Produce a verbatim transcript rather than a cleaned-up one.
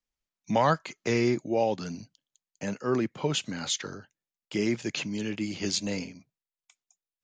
Mark A. Walden, an early postmaster, gave the community his name.